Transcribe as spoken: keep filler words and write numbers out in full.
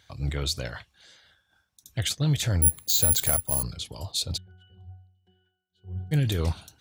button goes there. Actually, let me turn sense cap on as well. Sense cap. So what I'm going to do